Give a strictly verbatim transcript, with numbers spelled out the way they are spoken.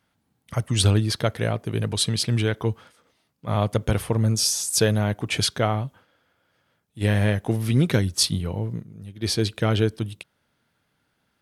ať už z hlediska kreativy, nebo si myslím, že jako a ta performance scéna jako česká je jako vynikající. Jo? Někdy se říká, že je to díky